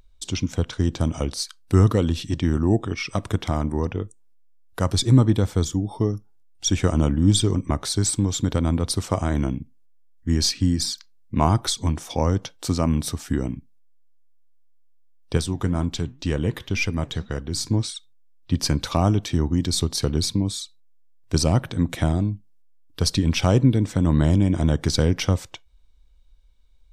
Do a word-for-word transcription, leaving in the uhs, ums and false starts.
Vertretern als bürgerlich-ideologisch abgetan wurde, gab es immer wieder Versuche, Psychoanalyse und Marxismus miteinander zu vereinen, wie es hieß, Marx und Freud zusammenzuführen. Der sogenannte dialektische Materialismus, die zentrale Theorie des Sozialismus, besagt im Kern, dass die entscheidenden Phänomene in einer Gesellschaft